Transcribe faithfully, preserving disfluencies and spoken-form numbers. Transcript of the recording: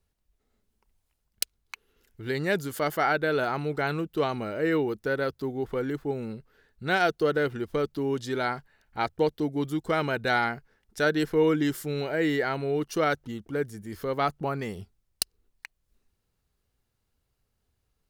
Ʋli nye dufafa aɖe le Amuganu toa me eye wòte ɖe Togo ƒe liƒo ŋu. Ne ètɔ ɖe ʋli ƒe towo dzi la, àkpɔ Togo dukɔa me ɖaa. Tsaɖiƒewo li fũu eye amewo tsoa kpi kple didiƒe va kpɔnɛ.